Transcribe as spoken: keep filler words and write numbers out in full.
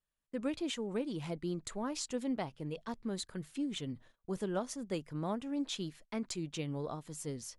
The British already had been twice driven back in the utmost confusion with the loss of their commander-in-chief and two general officers.